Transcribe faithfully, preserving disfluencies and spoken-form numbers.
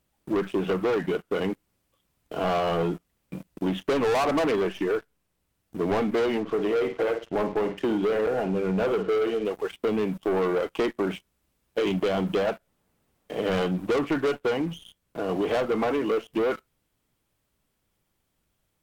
which is a very good thing. Uh, we spent a lot of money this year. The one billion dollars for the Apex, one point two there, and then another billion that we're spending for uh, Capers paying down debt. And those are good things. Uh, we have the money. Let's do it.